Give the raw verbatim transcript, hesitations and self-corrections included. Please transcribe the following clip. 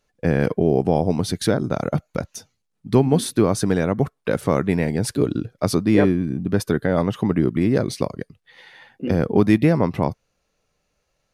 eh, och vara homosexuell där öppet. Då måste du assimilera bort det för din egen skull. Alltså det är ja. ju det bästa du kan göra, annars kommer du att bli ihjälslagen. Mm. Eh, och det är det man pratar